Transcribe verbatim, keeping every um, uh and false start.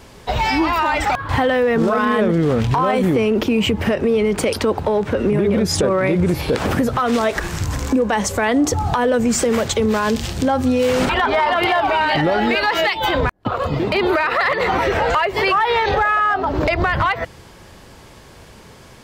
Hello Imran, Hello, I you. think you should put me in a TikTok or put me big on your respect, story because I'm like your best friend. I love you so much, Imran. Love you. Yeah, we love, we love you. Love you. We respect Imran. Imran, I think. Hi Imran. Imran, I.